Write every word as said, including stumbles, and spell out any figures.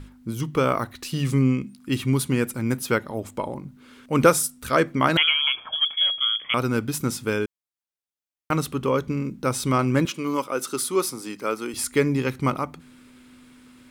super aktiven, ich muss mir jetzt ein Netzwerk aufbauen. Und das treibt meine gerade in der Businesswelt. Kann es bedeuten, dass man Menschen nur noch als Ressourcen sieht. Also ich scanne direkt mal ab.